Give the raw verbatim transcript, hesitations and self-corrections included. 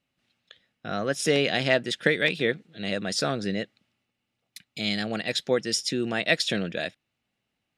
Uh, let's say I have this crate right here, and I have my songs in it, and I want to export this to my external drive.